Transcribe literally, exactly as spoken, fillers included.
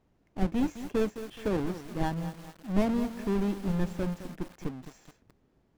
And this case shows there are many truly innocent victims.